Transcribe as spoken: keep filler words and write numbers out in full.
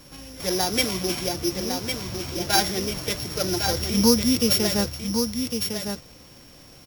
C'est la même Bogi, c'est la même Bogi. Bogi et ses actes. Bogi et ses actes.